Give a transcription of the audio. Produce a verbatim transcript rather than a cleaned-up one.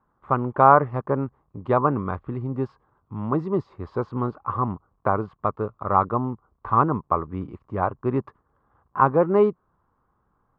فنکار ہٮ۪کَن گٮ۪وَن محفِلہِ ہٕنٛدِس مٔنٛزمِس حصَس منٛز اہم طرز پتہٕ راگم تھانم پلوی اختیار کٔرِتھ، اگرنے